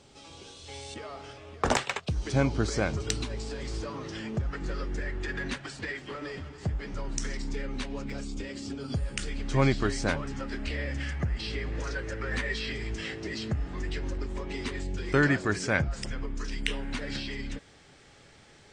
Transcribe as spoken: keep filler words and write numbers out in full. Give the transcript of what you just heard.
ten percent. twenty percent. thirty percent.